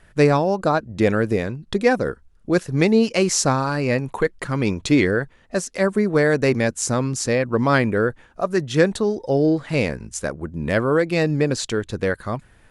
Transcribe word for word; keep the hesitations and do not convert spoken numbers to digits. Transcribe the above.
They all got dinner then together, with many a sigh and quick-coming tear, as everywhere they met some sad reminder of the gentle old hands that would never again minister to their comfort.